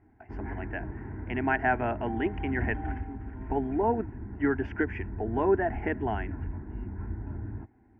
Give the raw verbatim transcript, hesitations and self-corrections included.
something like that. And it might have a, a link in your headline. Below your description, below that headline,